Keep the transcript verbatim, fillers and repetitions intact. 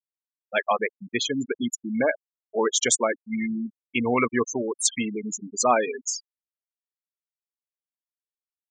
Like, are there conditions that need to be met? Or it's just like you, in all of your thoughts, feelings, and desires,